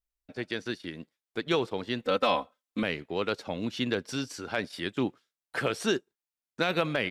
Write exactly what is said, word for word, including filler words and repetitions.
这件事情的又重新得到美国的重新的支持和协助。可是那个美